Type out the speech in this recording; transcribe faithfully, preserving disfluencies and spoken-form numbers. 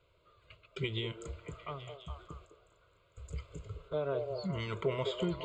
Где? А. Разница. По мосту идти?